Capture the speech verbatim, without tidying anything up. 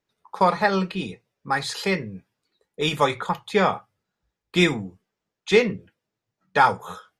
Corhelgi, Maes Llyn, ei foicotio, giw, gin, dawch.